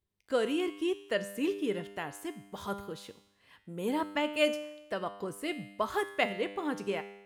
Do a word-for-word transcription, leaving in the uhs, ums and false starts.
Courier کی ترسیل کی رفتار سے بہت خوش ہوں۔ میرا پیکیج توقع سے بہت پہلے پہنچ گیا۔